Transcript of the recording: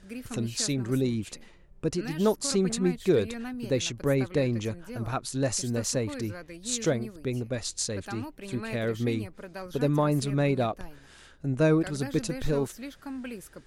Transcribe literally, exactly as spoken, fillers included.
Ethan seemed relieved, but it did not seem to me good that they should brave danger and perhaps lessen their safety, strength being the best safety, through care of me. But their minds were made up, and though it was a bitter pill,